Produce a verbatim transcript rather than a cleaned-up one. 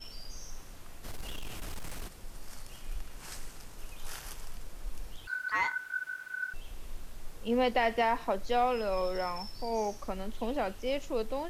因为大家好交流，然后可能从小接触的东